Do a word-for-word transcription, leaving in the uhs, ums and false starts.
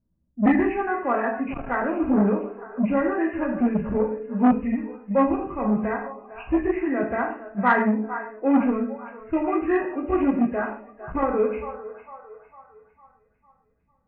বিবেচনা করার কিছু কারণ হল জলরেখার দৈর্ঘ্য, গতি, বহন ক্ষমতা, স্থিতিশীলতা, বায়ু, ওজন, সমুদ্রের উপযোগিতা, খরচ,